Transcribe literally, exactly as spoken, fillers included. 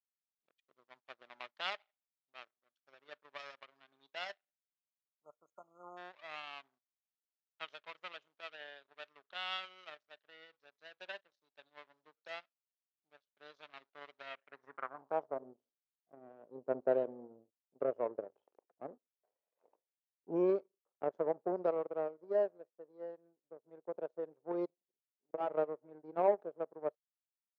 Veig que tothom fa que no amb el cap. Val, doncs quedaria aprovada per unanimitat. Després teniu eh, els acords de la Junta de Govern Local, els decrets, etcètera, que si teniu algun dubte, després en el torn de pregs i preguntes doncs, eh, intentarem resoldre'ls. Eh? I el segon punt de l'ordre del dia és l'expedient dos mil quatre-cents vuit barra dos mil dinou, que és l'aprovació